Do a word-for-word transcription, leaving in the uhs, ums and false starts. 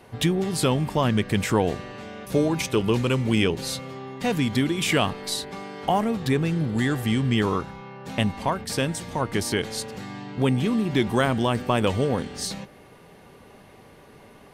dual zone climate control, forged aluminum wheels, heavy-duty shocks, auto-dimming rear view mirror, and ParkSense Park Assist. When you need to grab life by the horns,